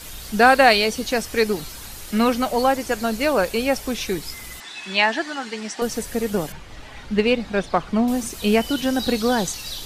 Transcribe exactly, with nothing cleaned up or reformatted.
Да-да, я сейчас приду. Нужно уладить одно дело, и я спущусь. Неожиданно донеслось из коридора. Дверь распахнулась, и я тут же напряглась,